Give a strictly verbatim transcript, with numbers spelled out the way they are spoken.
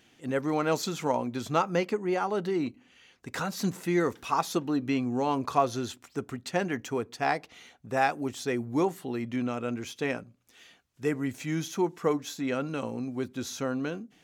and everyone else is wrong does not make it reality. The constant fear of possibly being wrong causes the pretender to attack that which they willfully do not understand. They refuse to approach the unknown with discernment